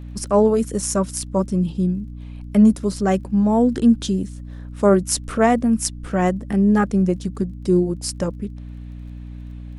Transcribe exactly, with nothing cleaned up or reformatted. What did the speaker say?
was always a soft spot in him, and it was like mold in cheese, for it spread and spread, and nothing that you could do would stop it.